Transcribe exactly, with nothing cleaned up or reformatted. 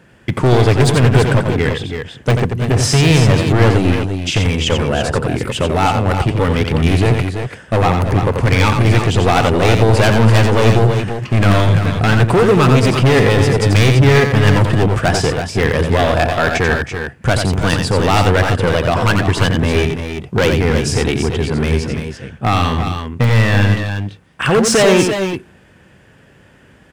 Be cool. It's like it's been a good couple of years. Like the, the scene has really changed over the last couple of years. So a lot more people are making music. A lot more people are putting out music. There's a lot of labels. Everyone has a label. You know, and the cool thing about music here is it's made here, and then most people press it here as well at Archer Pressing Plant. So a lot of the records are like one hundred percent made right here in the city, which is amazing. Um, and I would say